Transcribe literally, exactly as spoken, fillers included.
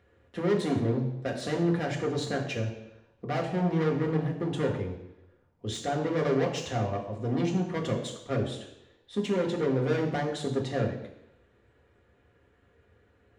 Towards evening, that same Lukashka the Snatcher, about whom the old women had been talking, was standing on a watchtower of the Nizhny Prototsk post, situated on the very banks of the Terek.